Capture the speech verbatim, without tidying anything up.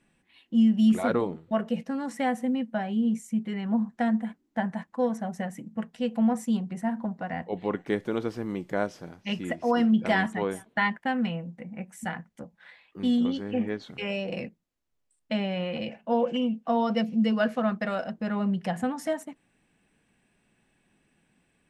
Y dice, Claro, ¿por qué esto no se hace en mi país si tenemos tantas, tantas cosas? O sea, sí, ¿por qué? ¿Cómo así? Empiezas a comparar. o porque esto no se hace en mi casa, Exa- sí, o sí, en mi también casa, puede. exactamente, exacto. Y Entonces eso. este, eh, o, y- o de, de igual forma, pero, pero en mi casa no se hace.